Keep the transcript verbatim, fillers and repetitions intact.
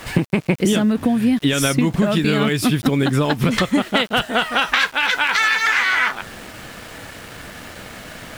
Et ça me convient. Il y en a Super beaucoup qui bien. devraient suivre ton exemple.